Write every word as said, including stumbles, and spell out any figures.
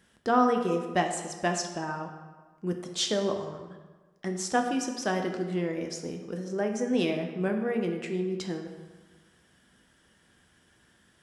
Dolly gave Bess his best bow, with the chill on, and Stuffy subsided luxuriously, with his legs in the air, murmuring in a dreamy tone.